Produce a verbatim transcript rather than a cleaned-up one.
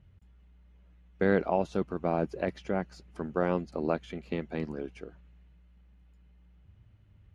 Barrett also provides extracts from Brown's election campaign literature.